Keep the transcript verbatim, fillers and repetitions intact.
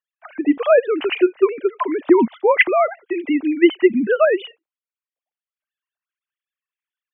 für die breite Unterstützung des Kommissionsvorschlags in diesem wichtigen Bereich.